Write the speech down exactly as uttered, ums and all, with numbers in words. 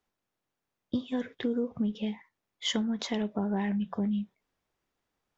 این یارو دروغ میگه، شما چرا باور میکنین؟